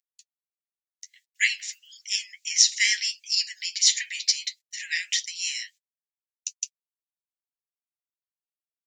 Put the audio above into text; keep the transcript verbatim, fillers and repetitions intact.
Rainfall in is fairly evenly distributed throughout the year.